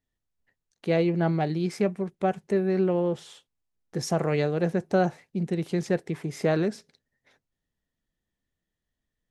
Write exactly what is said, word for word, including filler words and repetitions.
que hay una malicia por parte de los desarrolladores de estas inteligencias artificiales